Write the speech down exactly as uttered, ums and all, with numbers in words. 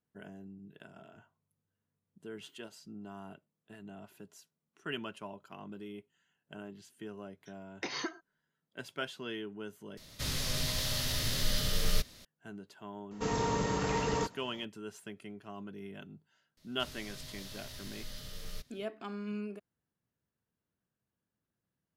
and uh, there's just not enough. It's pretty much all comedy, and I just feel like, uh, especially with like and the tone, I was going into this thinking comedy, and nothing has changed that for me. Yep, I'm.